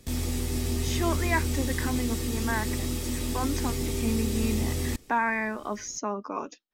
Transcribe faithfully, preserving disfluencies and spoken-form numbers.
Shortly after the coming of the Americans, Bontoc became a unit barrio of Sogod.